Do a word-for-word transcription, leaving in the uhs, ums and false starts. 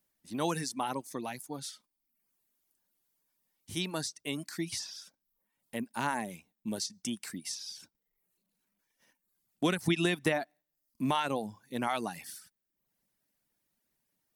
You know what his model for life was? He must increase and I must decrease. What if we lived that model in our life?